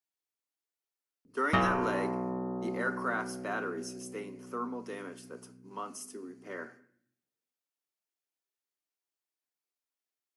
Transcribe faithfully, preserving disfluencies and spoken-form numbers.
During that leg, the aircraft's battery sustained thermal damage that took months to repair.